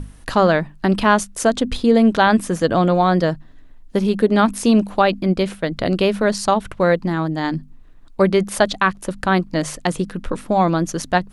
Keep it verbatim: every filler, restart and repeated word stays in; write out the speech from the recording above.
colour and cast such appealing glances at Onawanda that he could not seem quite indifferent and gave her a soft word now and then, or did such acts of kindness as he could perform unsuspected.